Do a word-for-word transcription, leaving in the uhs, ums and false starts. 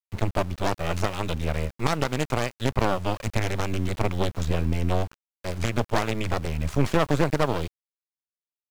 anche un po' abituata da Zalando a dire mandamene tre, le provo e te ne rimando indietro due, così almeno eh, vedo quale mi va bene. Funziona così anche da voi?